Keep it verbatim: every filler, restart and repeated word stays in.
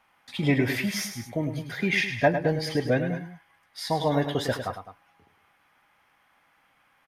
qu'il est le fils du comte Dietrich d'Haldensleben, sans en être certain.